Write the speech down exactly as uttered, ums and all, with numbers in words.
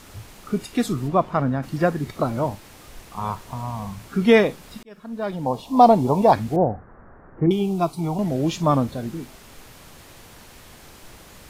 그 티켓을 누가 파느냐? 기자들이 팔아요. 아하. 그게 티켓 한 장이 뭐 십만 원 이런 게 아니고, 개인 같은 경우는 뭐 오십만 원짜리도 있고.